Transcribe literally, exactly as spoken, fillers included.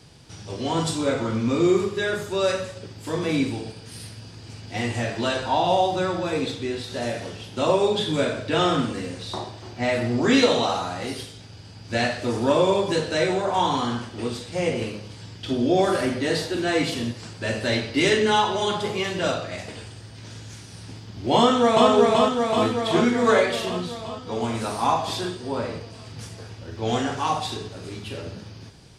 The ones who have removed their foot from evil and have let all their ways be established. Those who have done this have realized that the road that they were on was heading toward a destination that they did not want to end up at. One road, one road, with two directions going the opposite way. They're going the opposite of each other.